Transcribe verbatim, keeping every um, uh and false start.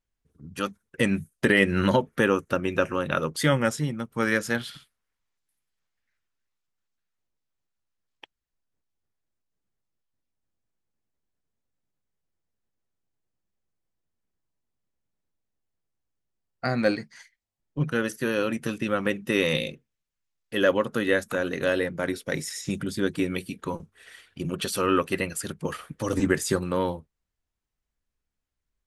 Yo entre no, pero también darlo en adopción, así, ¿no? Podría ser. Ándale. Aunque ves que ahorita últimamente el aborto ya está legal en varios países, inclusive aquí en México, y muchos solo lo quieren hacer por, por diversión, ¿no?